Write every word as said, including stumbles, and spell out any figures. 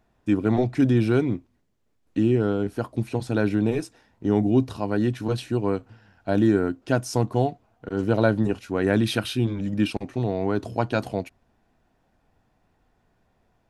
C'est vraiment que des jeunes et euh, faire confiance à la jeunesse et en gros travailler, tu vois, sur euh, aller euh, quatre cinq ans euh, vers l'avenir, tu vois, et aller chercher une Ligue des Champions dans ouais, trois quatre ans.